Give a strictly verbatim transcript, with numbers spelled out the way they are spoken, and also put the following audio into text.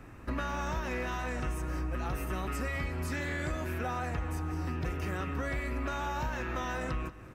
My eyes, but I still take to flight. They can't break my mind.